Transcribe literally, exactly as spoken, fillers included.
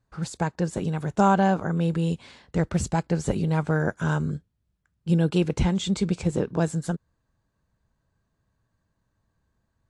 perspectives that you never thought of, or maybe they're perspectives that you never, um, you know, gave attention to because it wasn't something